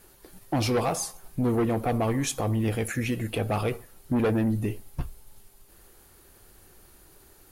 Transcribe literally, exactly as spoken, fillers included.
Enjolras, ne voyant pas Marius parmi les réfugiés du cabaret, eut la même idée.